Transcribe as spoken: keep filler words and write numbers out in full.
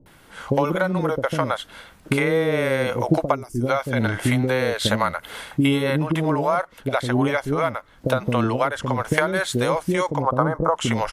o el gran número de personas que ocupan la ciudad en el fin de semana. Y en último lugar, la seguridad ciudadana, tanto en lugares comerciales, de ocio, como también próximos